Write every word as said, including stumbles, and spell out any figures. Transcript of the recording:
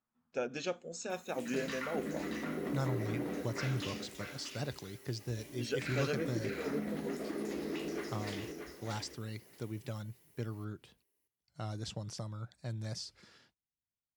T'as déjà pensé à faire du M M A ou pas? Not only what's in the books, but aesthetically, 'cause the if Ja if you tu as look at jamais fait the des cours de combat? um, the last three that we've done, Bitterroot, uh, this one summer, and this